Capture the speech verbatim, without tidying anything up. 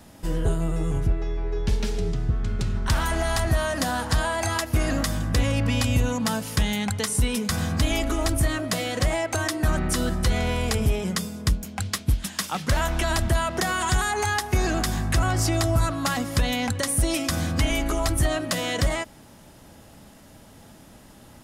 Love. Ah la la la, I love you, baby, you my fantasy. Nigunzembereba not today. Abracadabra, I love you, cause you are my fantasy.